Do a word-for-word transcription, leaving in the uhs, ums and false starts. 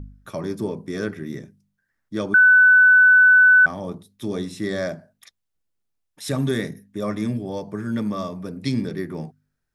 考虑做别的职业，要不然后做一些相对比较灵活，不是那么稳定的这种